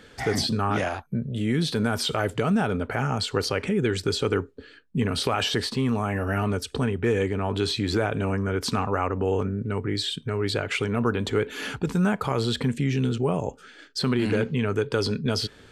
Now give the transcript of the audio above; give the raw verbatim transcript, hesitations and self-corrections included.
that's not yeah. used. And that's, I've done that in the past where it's like, hey, there's this other, you know, slash sixteen lying around that's plenty big, and I'll just use that knowing that it's not routable and nobody's, nobody's actually numbered into it. But then that causes confusion as well. Somebody mm-hmm. that, you know, that doesn't necessarily